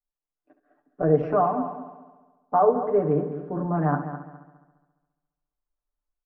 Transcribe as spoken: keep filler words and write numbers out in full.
Per això, Pau Trebe formarà